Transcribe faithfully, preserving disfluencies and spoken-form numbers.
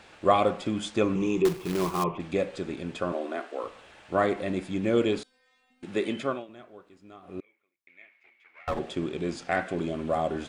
Router two still needed to know how to get to the internal network, right? And if you notice, the internal network is not locally connected to router two. It is actually on routers